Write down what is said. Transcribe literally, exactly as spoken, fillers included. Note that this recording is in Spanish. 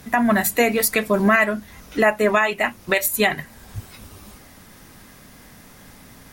monasterios que formaron la Tebaida berciana.